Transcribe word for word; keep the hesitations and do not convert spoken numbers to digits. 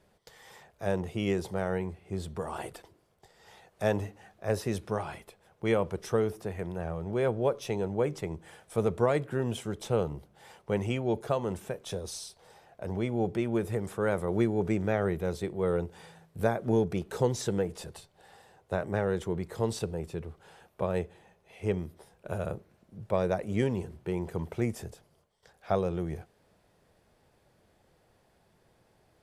And he is marrying his bride. And as his bride, we are betrothed to him now, and we are watching and waiting for the bridegroom's return, when he will come and fetch us, and we will be with him forever. We will be married, as it were, and that will be consummated. That marriage will be consummated by him, uh, by that union being completed. Hallelujah.